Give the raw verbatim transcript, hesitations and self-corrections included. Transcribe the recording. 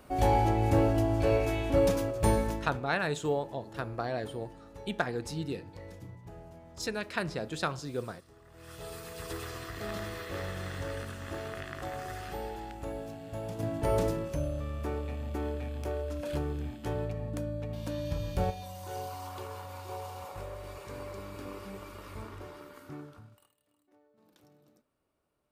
坦白来说，哦，坦白来说，一百个基点，现在看起来就像是一个买。